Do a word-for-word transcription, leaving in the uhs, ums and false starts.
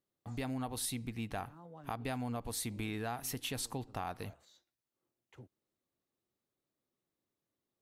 Abbiamo una possibilità, abbiamo una possibilità se ci ascoltate.